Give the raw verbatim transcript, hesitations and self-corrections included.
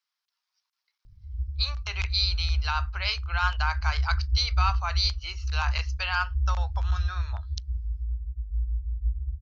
Inter ili la plej granda kaj aktiva fariĝis la Esperanto-komunumo.